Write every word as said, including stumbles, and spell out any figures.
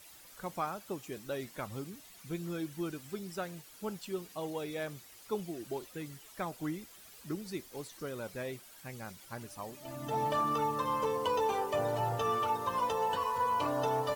Khám phá câu chuyện đầy cảm hứng về người vừa được vinh danh huân chương O A M công vụ bội tinh cao quý đúng dịp Australia Day hai không hai sáu.